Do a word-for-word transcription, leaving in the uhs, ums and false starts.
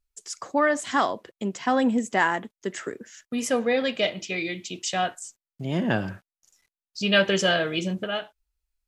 Cora's help in telling his dad the truth. We so rarely get interior Jeep shots. Yeah. Do you know if there's a reason for that?